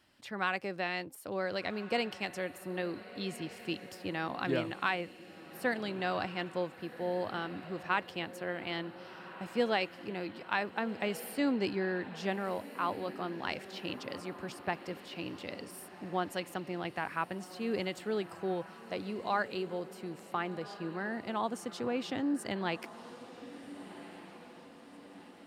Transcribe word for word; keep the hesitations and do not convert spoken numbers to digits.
traumatic events or like, I mean, getting cancer, it's no easy feat, you know? I yeah. mean, I certainly know a handful of people um, who've had cancer, and I feel like, you know, I, I assume that your general outlook on life changes, your perspective changes once like something like that happens to you. And it's really cool that you are able to find the humor in all the situations and like